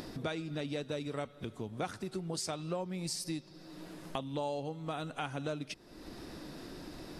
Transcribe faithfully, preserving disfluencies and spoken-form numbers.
بین یدی ربکم، وقتی تو مصلا می ایستید اللهم ان اهل